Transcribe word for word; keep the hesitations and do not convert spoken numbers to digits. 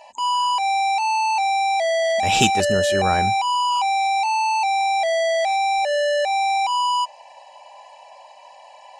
I hate this nursery rhyme.